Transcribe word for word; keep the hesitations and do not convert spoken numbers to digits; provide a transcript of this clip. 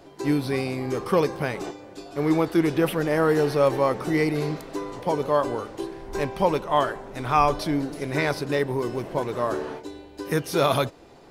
using acrylic paint. And we went through the different areas of uh, creating public artworks and public art and how to enhance the neighborhood with public art. It's uh,